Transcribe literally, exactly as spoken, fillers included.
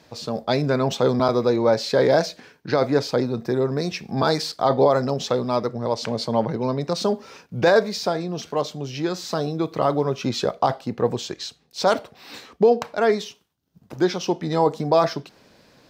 Ainda não saiu nada da U S C I S, já havia saído anteriormente, mas agora não saiu nada com relação a essa nova regulamentação. Deve sair nos próximos dias, saindo eu trago a notícia aqui para vocês, certo? Bom, era isso. Deixa a sua opinião aqui embaixo.